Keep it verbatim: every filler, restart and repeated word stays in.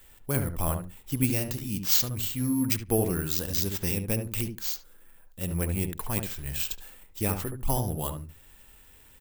whereupon he began to eat some huge boulders as if they had been cakes, and when he had quite finished, he offered Paul one.